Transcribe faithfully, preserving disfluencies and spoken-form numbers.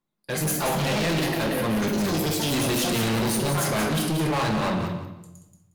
Es ist auch der Ehrlichkeit vonnöten, die sich in Russland zwei wichtige Wahlen haben.